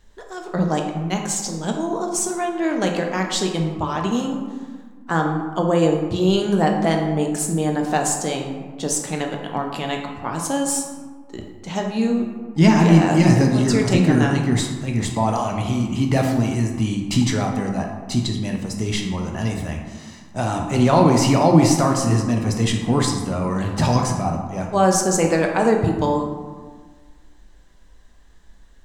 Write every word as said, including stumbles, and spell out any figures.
of, or like next level of surrender, like you're actually embodying um, a way of being that then makes manifesting just kind of an organic process. Have you? Yeah, I mean, yeah. yeah that, What's your take on that? I think you're, I think you're spot on. I mean, he he definitely is the teacher out there that teaches manifestation more than anything. Um, and he always he always starts his manifestation courses though, or he talks about them. Yeah. Well, I was gonna say there are other people